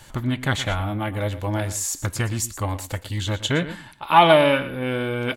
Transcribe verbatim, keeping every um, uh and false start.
pewnie Kasia nagrać, bo ona jest specjalistką od takich rzeczy, ale,